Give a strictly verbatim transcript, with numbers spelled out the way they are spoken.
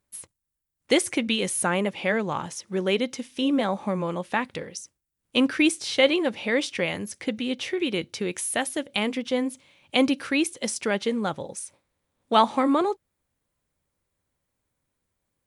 This could be a sign of hair loss related to female hormonal factors. Increased shedding of hair strands could be attributed to excessive androgens and decreased estrogen levels. While hormonal